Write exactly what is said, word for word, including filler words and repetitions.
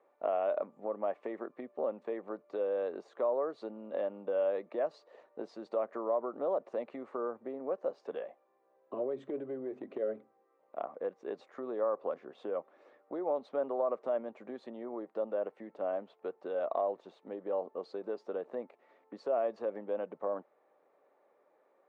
uh, one of my favorite people and favorite uh, scholars and, and uh, guests. This is Doctor Robert Millett. Thank you for being with us today. Always good to be with you, Kerry. Uh, it's, it's truly our pleasure. So we won't spend a lot of time introducing you. We've done that a few times, but uh, I'll just, maybe I'll, I'll say this, that I think besides having been a department